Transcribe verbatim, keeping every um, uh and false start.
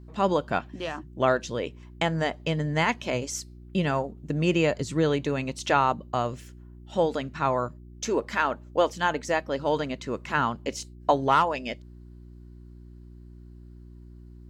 Publica, yeah. largely. And, the, and in that case, you know, the media is really doing its job of holding power to account. Well, it's not exactly holding it to account. It's allowing it.